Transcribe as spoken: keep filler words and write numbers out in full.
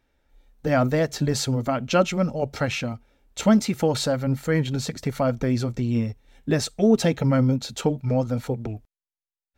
They are there to listen without judgment or pressure, twenty-four seven, three hundred sixty-five days of the year. Let's all take a moment to talk more than football.